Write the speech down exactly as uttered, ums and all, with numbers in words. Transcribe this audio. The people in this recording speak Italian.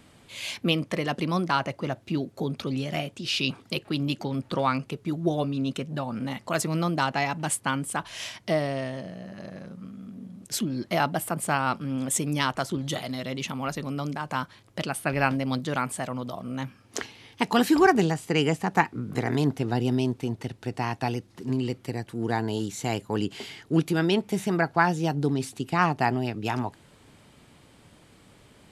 mentre la prima ondata è quella più contro gli eretici e quindi contro anche più uomini che donne. Ecco, la seconda ondata è abbastanza, eh, sul, è abbastanza mh, segnata sul genere, diciamo. La seconda ondata per la stragrande maggioranza erano donne. Ecco, la figura della strega è stata veramente variamente interpretata in letteratura nei secoli. Ultimamente sembra quasi addomesticata. Noi abbiamo